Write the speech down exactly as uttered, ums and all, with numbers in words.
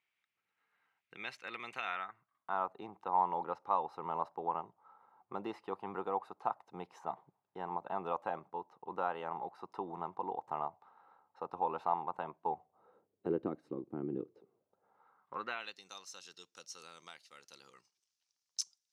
Det mest elementära är att inte ha några pauser mellan spåren. Men diskjockeyn brukar också taktmixa genom att ändra tempot och därigenom också tonen på låtarna. Så att det håller samma tempo eller taktslag per minut. Och det där lät inte alls särskilt upphetsat eller märkvärdigt, eller hur?